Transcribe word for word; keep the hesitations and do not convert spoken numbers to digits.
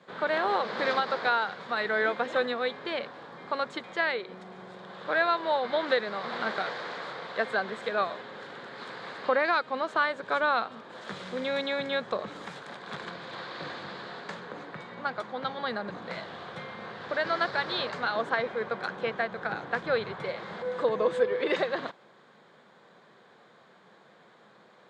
これを車とかまあいろいろ場所に置いて、このちっちゃいこれはもうモンベルのなんかやつなんですけど、これがこのサイズからうにゅうにゅうにゅとなんかこんなものになるので、これの中にまあお財布とか携帯とかだけを入れて行動するみたいな。